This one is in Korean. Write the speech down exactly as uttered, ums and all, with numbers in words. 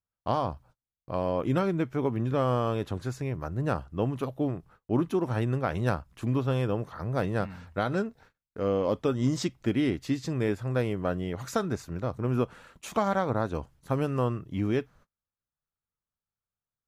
아, 어, 이낙연 대표가 민주당의 정책 성향이 맞느냐, 너무 조금 오른쪽으로 가 있는 거 아니냐, 중도 성향이 너무 강한 거 아니냐라는 음. 어, 어떤 인식들이 지지층 내에 상당히 많이 확산됐습니다. 그러면서 추가 하락을 하죠. 사면론 이후에